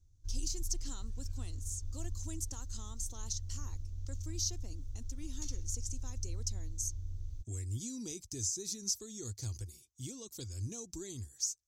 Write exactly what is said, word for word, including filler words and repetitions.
Occasions to come with Quince. Go to quince.com slash pack for free shipping and three sixty-five day returns. When you make decisions for your company, you look for the no-brainers.